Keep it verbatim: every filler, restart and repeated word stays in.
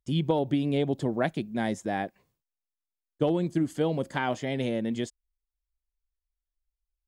Debo being able to recognize that, going through film with Kyle Shanahan and just